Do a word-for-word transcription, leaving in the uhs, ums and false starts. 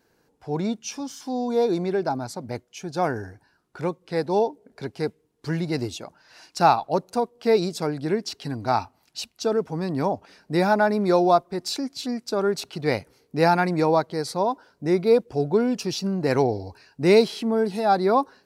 보리추수의 의미를 담아서 맥추절, 그렇게도 그렇게 불리게 되죠. 자, 어떻게 이 절기를 지키는가? 십 절을 보면요, 내 하나님 여호와 앞에 칠칠절을 지키되 내 하나님 여호와께서 내게 복을 주신 대로 내 힘을 헤아려